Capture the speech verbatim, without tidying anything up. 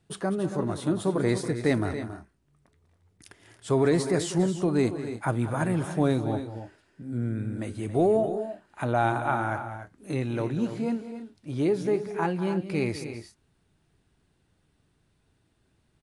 buscando información sobre este tema, sobre este asunto de avivar el fuego, me llevó a la, a el origen, y es de alguien que es